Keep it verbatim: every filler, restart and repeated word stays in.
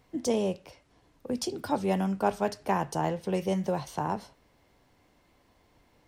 Deg. Wyt ti'n cofio nhw'n gorfod gadael flwyddyn ddiwethaf?